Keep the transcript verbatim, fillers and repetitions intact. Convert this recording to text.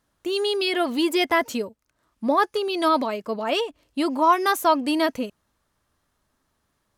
तिमी मेरो विजेता थियौ! म तिमी नभएको भए यो गर्न सक्दिनथेँ।